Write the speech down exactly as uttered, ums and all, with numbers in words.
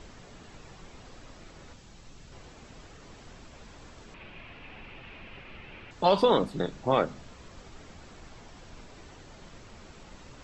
あ、そうなんですね。はい。